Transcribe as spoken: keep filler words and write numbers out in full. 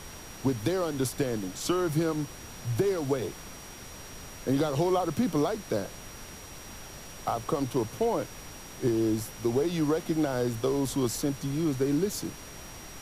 with their understanding, serve him their way. And you got a whole lot of people like that. I've come to a point is the way you recognize those who are sent to you is they listen.